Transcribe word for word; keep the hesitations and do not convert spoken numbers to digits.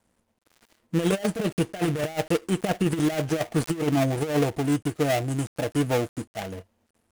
Nelle altre città liberate i capi villaggio acquisirono un ruolo politico e amministrativo ufficiale.